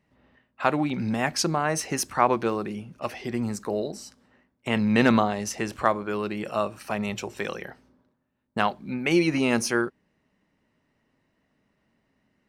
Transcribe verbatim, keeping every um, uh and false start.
How do we maximize his probability of hitting his goals and minimize his probability of financial failure? Now, maybe the answer